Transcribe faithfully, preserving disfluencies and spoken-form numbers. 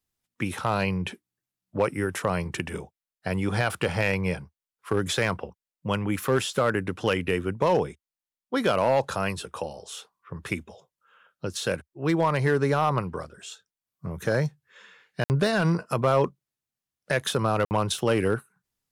behind what you're trying to do, and you have to hang in. For example, when we first started to play David Bowie, we got all kinds of calls from people that said, we want to hear the Allman Brothers, okay? And then about X amount of months later,